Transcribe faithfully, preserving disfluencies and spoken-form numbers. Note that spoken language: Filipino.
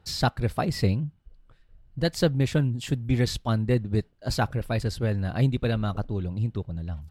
sacrificing, that submission should be responded with a sacrifice as well na, ay, hindi pala makakatulong, ihinto ko na lang.